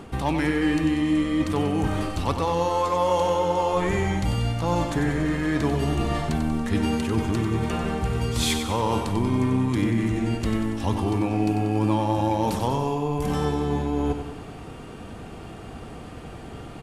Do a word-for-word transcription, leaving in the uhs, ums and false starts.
ためにと働いたけど結局四角い箱の中